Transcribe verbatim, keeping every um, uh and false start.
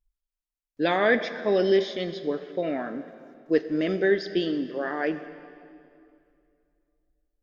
Large coalitions were formed, with members being bribed